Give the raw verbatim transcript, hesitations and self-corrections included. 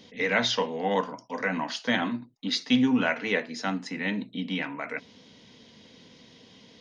Eraso gogor horren ostean, istilu larriak izan ziren hirian barrena.